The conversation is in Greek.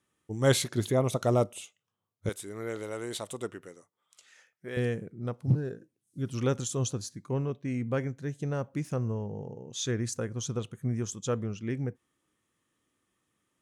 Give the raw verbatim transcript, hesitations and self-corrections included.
Ο Μέση, Κριστιάνο στα καλά τους. Έτσι, δηλαδή σε αυτό το επίπεδο. Ε, να πούμε για τους λάτρες των στατιστικών ότι η Bayern τρέχει και ένα απίθανο σερί στα εκτός έδρας παιχνίδια στο Champions League με